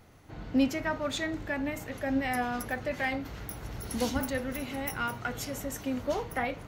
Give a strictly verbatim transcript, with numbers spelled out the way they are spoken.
नीचे का पोर्शन करने करने करते टाइम बहुत ज़रूरी है आप अच्छे से स्किन को टाइट